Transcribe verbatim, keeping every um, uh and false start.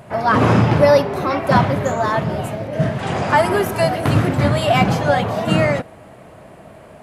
A lot. Really pumped up with the loud music. I think it was good because you could really actually like hear